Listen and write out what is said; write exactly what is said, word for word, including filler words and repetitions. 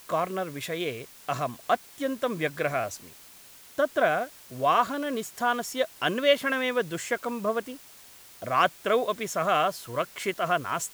Corner विषये अहम् अत्यन्तं व्यग्रः अस्मि। तत्र वाहननिस्थानस्य अन्वेषणमेव दुश्शकं भवति, रात्रौ अपि सः सुरक्षितः नास्ति।